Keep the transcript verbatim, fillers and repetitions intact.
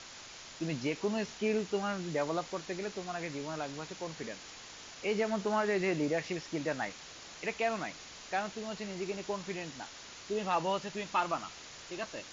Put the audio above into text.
তুমি যে কোনো স্কিল তোমার ডেভেলপ করতে গেলে তোমার আগে জীবনে লাগবে হচ্ছে কনফিডেন্স। এই যেমন তোমার যে লিডারশিপ স্কিলটা নাই, এটা কেন নাই? কারণ তুমি হচ্ছে নিজেকে নিয়ে কনফিডেন্ট না, তুমি ভাবো হচ্ছে তুমি পারবা না, ঠিক আছে।